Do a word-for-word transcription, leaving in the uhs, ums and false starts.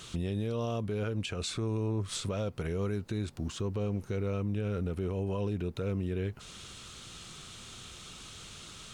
měnila během času své priority způsobem, které mě nevyhovovaly do té míry,